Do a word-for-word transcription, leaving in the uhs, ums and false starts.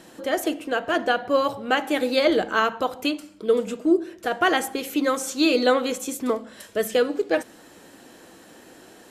C'est que tu n'as pas d'apport matériel à apporter. Donc du coup, tu n'as pas l'aspect financier et l'investissement. Parce qu'il y a beaucoup de personnes